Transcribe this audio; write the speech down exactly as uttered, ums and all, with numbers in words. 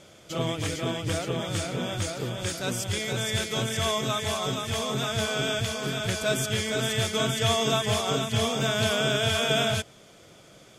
جای گرمه که تسکینه دنیا غم و اندونه، که تسکینه دنیا غم و اندونه.